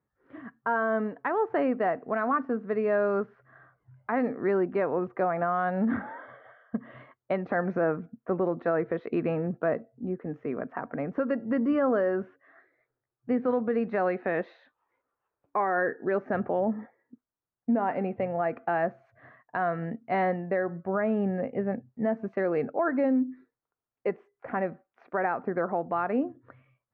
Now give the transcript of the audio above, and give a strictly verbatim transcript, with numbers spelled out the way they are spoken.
Um, I will say that when I watched those videos, I didn't really get what was going on in terms of the little jellyfish eating, but you can see what's happening. So the, the deal is these little bitty jellyfish are real simple, not anything like us. Um, and their brain isn't necessarily an organ. It's kind of spread out through their whole body.